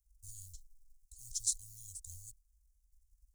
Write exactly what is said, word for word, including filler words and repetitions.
and conscious only of God?